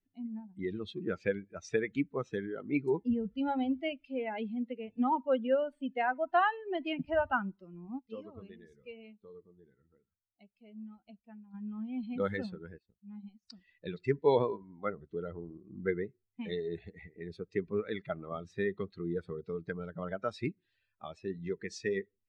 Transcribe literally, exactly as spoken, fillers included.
En nada. Y es lo suyo, hacer, hacer equipo, hacer amigos. Y últimamente es que hay gente que, no, pues yo si te hago tal, me tienes que dar tanto, ¿no? Tío, todo con dinero, que, todo con dinero, es verdad. Es que no, es que no, no es eso. No es eso, no es eso. No es eso. En los tiempos, bueno, que tú eras un bebé, sí. eh, en esos tiempos el carnaval se construía, sobre todo el tema de la cabalgata, sí, a base, yo que sé,